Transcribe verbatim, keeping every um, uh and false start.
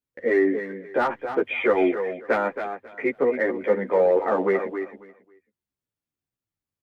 is stats that show that people in Donegal are waiting.